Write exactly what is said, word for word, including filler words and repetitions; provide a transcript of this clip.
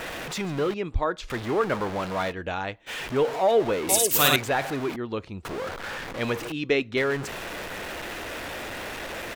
two million parts for your number one ride or die, you'll always, always find exactly what you're looking for. And with eBay Guarantee